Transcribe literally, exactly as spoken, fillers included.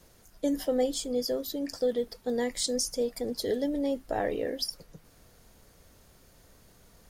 Information is also included on actions taken to eliminate barriers.